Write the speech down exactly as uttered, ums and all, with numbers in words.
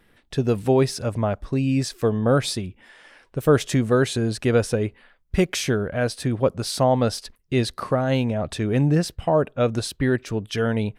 to the voice of my pleas for mercy. The first two verses give us a picture as to what the psalmist is crying out to. In this part of the spiritual journey,